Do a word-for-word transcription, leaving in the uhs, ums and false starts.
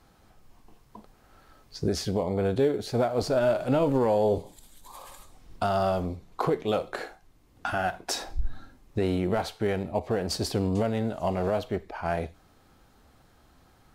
So this is what I'm going to do. So that was uh, an overall um, quick look at the Raspbian operating system running on a Raspberry Pi.